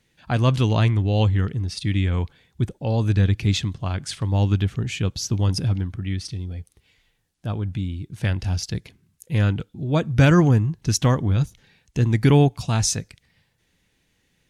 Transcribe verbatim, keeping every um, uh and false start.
I love to line the wall here in the studio with all the dedication plaques from all the different ships, the ones that have been produced anyway. That would be fantastic. And what better one to start with than the good old classic?